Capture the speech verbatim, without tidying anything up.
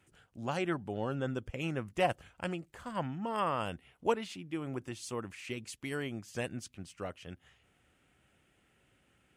lighter born than the pain of death. I mean, come on. What is she doing with this sort of Shakespearean sentence construction?